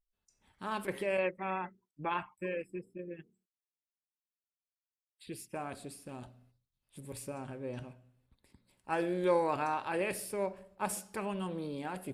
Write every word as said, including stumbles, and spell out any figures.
Ah, perché fa, batte, sì, sì, ci sta, ci sta, ci può stare, è vero. Allora, adesso astronomia, ti